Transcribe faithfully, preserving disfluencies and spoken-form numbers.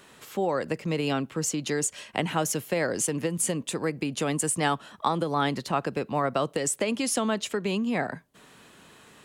for the Committee on Procedures and House Affairs. And Vincent Rigby joins us now on the line to talk a bit more about this. Thank you so much for being here.